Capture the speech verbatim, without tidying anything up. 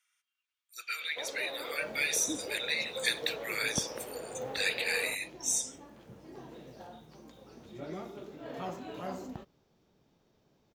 The building has been a home base of the Medellin enterprise for decades.